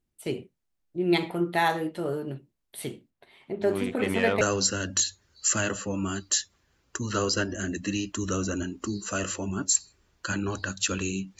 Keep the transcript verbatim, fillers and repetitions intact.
sí. Y me han contado y todo, ¿no? Sí. Entonces, Uy, por qué eso le tengo. miedo. thousand file format, two thousand three, two thousand two file formats cannot actually